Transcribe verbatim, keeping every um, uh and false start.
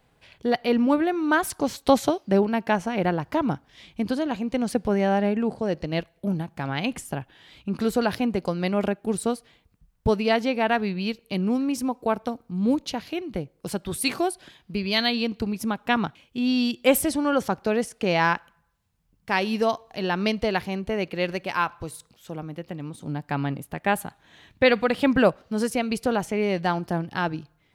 La, el mueble más costoso de una casa era la cama. Entonces la gente no se podía dar el lujo de tener una cama extra. Incluso la gente con menos recursos podía llegar a vivir en un mismo cuarto mucha gente. O sea, tus hijos vivían ahí en tu misma cama. Y ese es uno de los factores que ha caído en la mente de la gente de creer de que, ah, pues solamente tenemos una cama en esta casa. Pero, por ejemplo, no sé si han visto la serie de Downton Abbey.